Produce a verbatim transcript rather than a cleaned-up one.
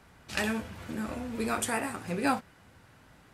I don't know. We gonna try it out. Here we go.